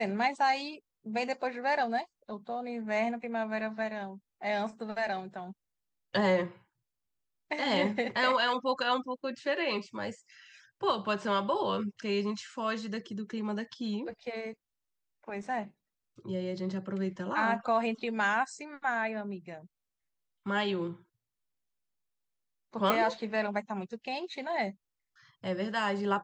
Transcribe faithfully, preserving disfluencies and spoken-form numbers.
Mas aí vem depois do verão, né? Outono, inverno, primavera, verão. É antes do verão, então. É, é, é, um- é um pouco, é um pouco diferente, mas, pô, pode ser uma boa, porque aí a gente foge daqui do clima daqui, Porque, pois é. e aí a gente aproveita lá. Ah, corre entre março e maio, amiga. Maio. Porque Quando? acho que verão vai estar muito quente, né? É verdade, lá